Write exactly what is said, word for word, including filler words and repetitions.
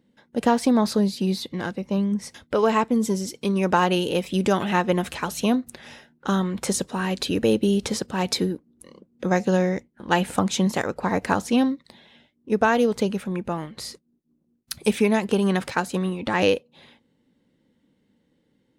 But calcium also is used in other things. But what happens is in your body, if you don't have enough calcium um, to supply to your baby, to supply to regular life functions that require calcium, your body will take it from your bones. If you're not getting enough calcium in your diet,